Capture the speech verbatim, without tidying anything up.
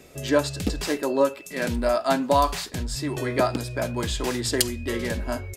just to take a look and uh, unbox and see what we got in this bad boy. So what do you say we dig in, huh?